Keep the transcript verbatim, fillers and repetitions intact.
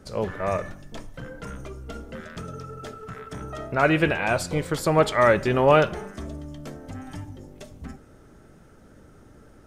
Oh god. Not even asking for so much? Alright, do you know what?